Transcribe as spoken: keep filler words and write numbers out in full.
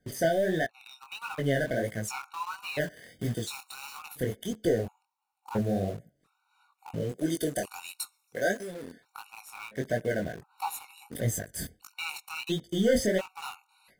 el sábado en la mañana para descansar, ¿ya? Y entonces fresquito, como, como un culito en taco, ¿verdad? El taco era malo. Exacto. Y, y ese era